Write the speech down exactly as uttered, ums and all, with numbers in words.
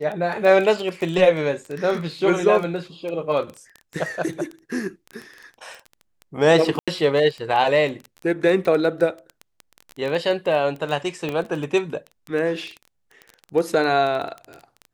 يعني احنا مالناش غير في اللعب بس، انما في الشغل لا بالظبط. مالناش في الشغل خالص. ماشي طب خش يا باشا تعالى لي. تبدأ انت ولا أبدأ؟ يا باشا انت انت اللي هتكسب، يبقى انت اللي تبدأ. ماشي. بص انا